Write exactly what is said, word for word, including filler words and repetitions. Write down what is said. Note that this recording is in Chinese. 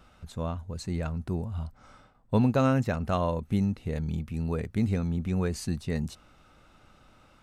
主啊，我是杨度哈。我们刚刚讲到滨田迷兵卫，滨田迷兵卫事件，